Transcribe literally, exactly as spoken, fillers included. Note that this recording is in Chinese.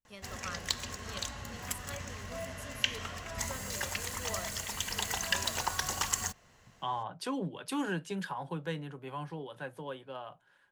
天的话，你也你不参与，你就是继续专注你的工作，就可以了。啊，就我就是经常会被那种，比方说我在做一个